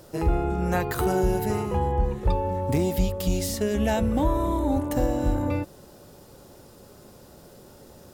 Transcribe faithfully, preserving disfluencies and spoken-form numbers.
n'a crevé, des vies qui se lamentent.